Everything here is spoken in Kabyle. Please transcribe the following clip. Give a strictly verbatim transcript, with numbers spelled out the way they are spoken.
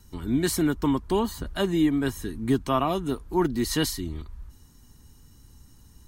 مسن تمطوث أذ يمث قطراد أردي ساسي